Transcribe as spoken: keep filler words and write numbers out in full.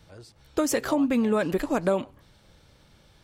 Tôi sẽ không bình luận về các hoạt động.